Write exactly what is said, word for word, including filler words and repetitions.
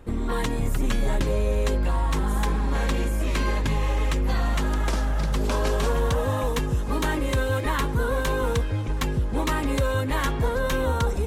Manisia nega, manisia nega. Oh, mumani onako, mumani onako.